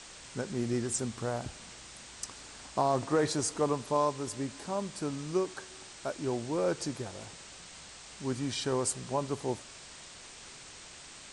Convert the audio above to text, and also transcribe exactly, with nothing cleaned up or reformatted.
Let me lead us in prayer. Our gracious God and Father, as we come to look at your word together, would you show us wonderful